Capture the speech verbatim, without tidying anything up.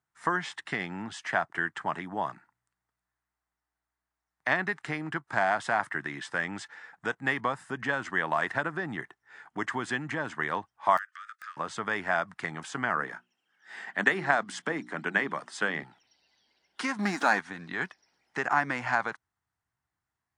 First Kings chapter twenty-one. And it came to pass after these things that Naboth the Jezreelite had a vineyard, which was in Jezreel, hard by the palace of Ahab king of Samaria. And Ahab spake unto Naboth, saying, Give me thy vineyard, that I may have it